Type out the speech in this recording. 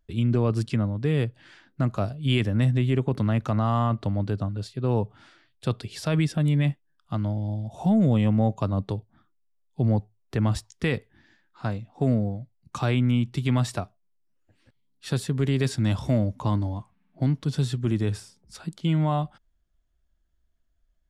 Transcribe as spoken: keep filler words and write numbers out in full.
インドア好きなので、なんか家でね、できることないかなと思ってたんですけど、ちょっと久々にね、あの、本を読もうかなと思ってまして、はい、本を買いに行ってきました。久しぶりですね、本を買うのは。ほんと久しぶりです。最近は、